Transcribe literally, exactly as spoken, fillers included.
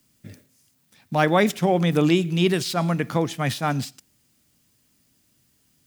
My wife told me the league needed someone to coach my son's team.